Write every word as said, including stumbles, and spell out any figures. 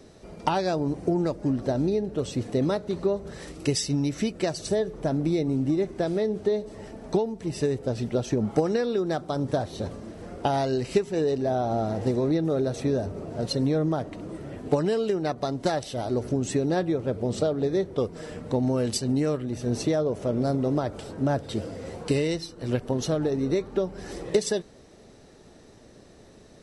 haga un, un ocultamiento sistemático que significa ser también indirectamente cómplice de esta situación, ponerle una pantalla al jefe de, la, de gobierno de la ciudad, al señor Macri, ponerle una pantalla a los funcionarios responsables de esto, como el señor licenciado Fernando Macchi, que es el responsable directo, es el